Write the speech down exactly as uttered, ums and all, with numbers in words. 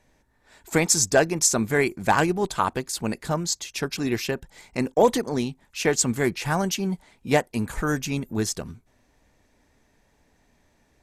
Francis dug into some very valuable topics when it comes to church leadership and ultimately shared some very challenging yet encouraging wisdom.